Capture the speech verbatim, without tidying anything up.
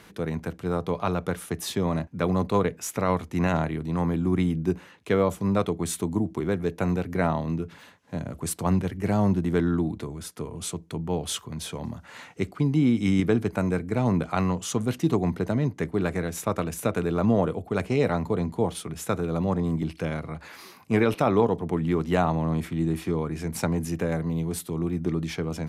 Era interpretato alla perfezione da un autore straordinario di nome Lou Reed, che aveva fondato questo gruppo, i Velvet Underground, eh, questo underground di velluto, questo sottobosco, insomma. E quindi i Velvet Underground hanno sovvertito completamente quella che era stata l'estate dell'amore, o quella che era ancora in corso l'estate dell'amore in Inghilterra. In realtà loro proprio li odiavano i figli dei fiori, senza mezzi termini, questo Lou Reed lo diceva sen-